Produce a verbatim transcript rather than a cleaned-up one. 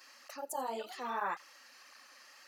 เข้าใจค่ะ